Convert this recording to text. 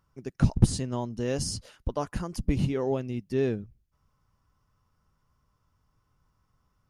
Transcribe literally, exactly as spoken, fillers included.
the cops in on this, but I can't be here when you do.